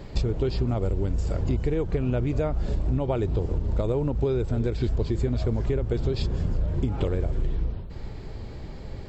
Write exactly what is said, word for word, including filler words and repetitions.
Sobre todo es una vergüenza y creo que en la vida no vale todo. Cada uno puede defender sus posiciones como quiera, pero esto es intolerable.